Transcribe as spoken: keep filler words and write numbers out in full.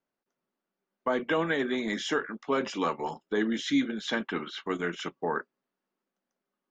By donating a certain pledge level, they receive incentives for their support.